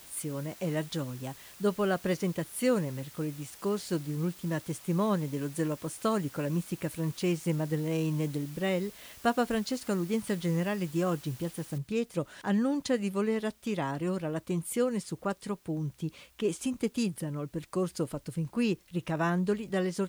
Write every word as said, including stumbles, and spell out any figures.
è la gioia. Dopo la presentazione mercoledì scorso di un'ultima testimone dello zelo apostolico, la mistica francese Madeleine Delbrel, Papa Francesco all'udienza generale di oggi in piazza San Pietro annuncia di voler attirare ora l'attenzione su quattro punti che sintetizzano il percorso fatto fin qui, ricavandoli dall'esortazione